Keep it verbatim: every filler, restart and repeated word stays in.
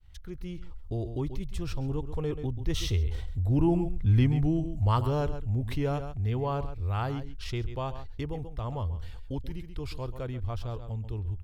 সংস্কৃতি ও ঐতিহ্য সংরক্ষণের উদ্দেশ্যে গুরুং, লিম্বু, মাগার, মুখিয়া, নেওয়ার, রাই, শেরপা এবং তামাং অতিরিক্ত সরকারি ভাষার অন্তর্ভুক্ত।